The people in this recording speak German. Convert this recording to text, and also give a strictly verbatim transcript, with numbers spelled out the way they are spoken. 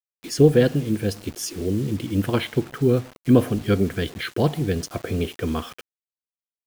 Wieso werden Investitionen in die Infrastruktur immer von irgendwelchen Sportevents abhängig gemacht?